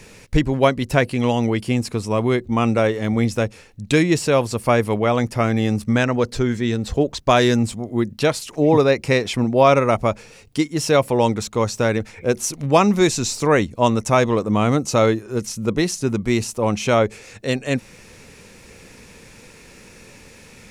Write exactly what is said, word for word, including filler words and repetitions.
People won't be taking long weekends because they work Monday and Wednesday. Do yourselves a favour, Wellingtonians, Manawatuvians, Hawke's Bayans, with just all of that catchment, Wairarapa, get yourself along to Sky Stadium. It's one versus three on the table at the moment, so it's the best of the best on show. And and